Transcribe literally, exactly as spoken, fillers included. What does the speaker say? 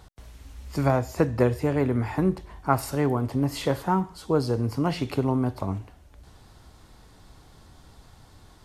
Tebɛed taddart Iɣil Mḥend ɣef tɣiwant n At Ccafa s wazal n tnac ikilumitren.